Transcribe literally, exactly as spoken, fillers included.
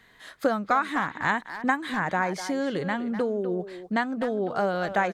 เฟืองก็หานั่งหารายชื่อหรือนั่งดูนั่งดูเอ่อราย